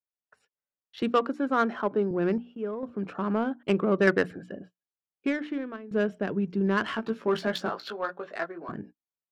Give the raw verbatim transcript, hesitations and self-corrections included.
She focuses on helping women heal from trauma and grow their businesses. Here she reminds us that we do not have to force ourselves to work with everyone.